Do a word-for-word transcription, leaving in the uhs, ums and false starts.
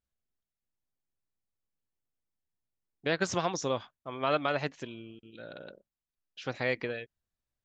بيحكي قصه محمد صلاح، ما عدا ما عدا حته ال... شويه حاجات كده يعني.